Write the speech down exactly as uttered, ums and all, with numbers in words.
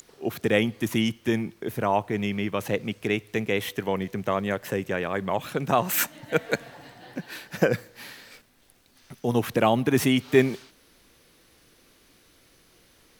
Auf der einen Seite frage ich mich, was hat mich geritten gestern, als ich dem Daniel gesagt habe, ja, ja, ich mache das. Und auf der anderen Seite